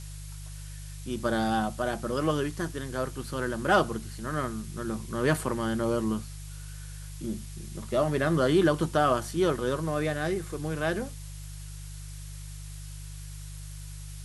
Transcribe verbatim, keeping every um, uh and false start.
Y para, para perderlos de vista tienen que haber cruzado el alambrado, porque si no, no, no, no, no había forma de no verlos. Y nos quedamos mirando ahí, el auto estaba vacío, alrededor no había nadie, fue muy raro.